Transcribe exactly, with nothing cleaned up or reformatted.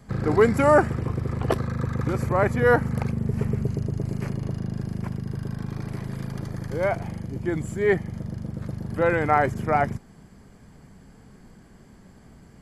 the winter, just right here. Yeah, you can see very nice track.